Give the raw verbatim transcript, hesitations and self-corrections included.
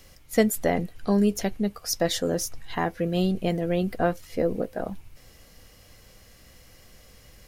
Since then, only technical specialists have remained in the rank of fieldwhipple.